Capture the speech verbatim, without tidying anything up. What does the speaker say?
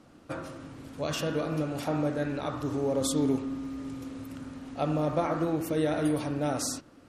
وأشهد أن محمدا عبده ورسوله أما بعد فيا أيها الناس